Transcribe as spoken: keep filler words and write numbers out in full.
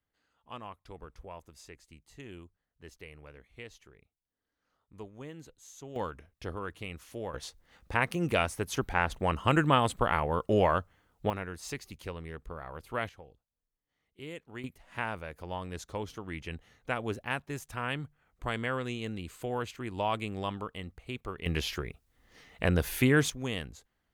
On October twelfth of sixty-two, this day in weather history, the winds soared to hurricane force, packing gusts that surpassed one hundred miles per hour or one hundred sixty kilometer per hour threshold. It wreaked havoc along this coastal region that was at this time primarily in the forestry, logging, lumber, and paper industry. And the fierce winds